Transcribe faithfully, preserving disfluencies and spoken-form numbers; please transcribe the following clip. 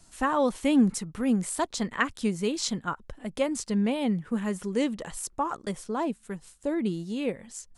Foul thing to bring such an accusation up against a man who has lived a spotless life for thirty years.